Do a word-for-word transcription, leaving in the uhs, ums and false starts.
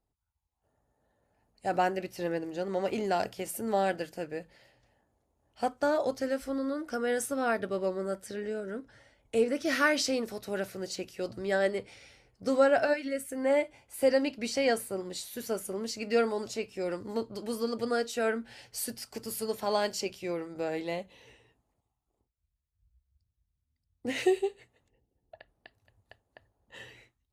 Ya ben de bitiremedim canım ama illa kesin vardır tabii. Hatta o telefonunun kamerası vardı babamın, hatırlıyorum. Evdeki her şeyin fotoğrafını çekiyordum. Yani duvara öylesine seramik bir şey asılmış, süs asılmış. Gidiyorum onu çekiyorum. Bu- Buzdolabını açıyorum, süt kutusunu falan çekiyorum böyle.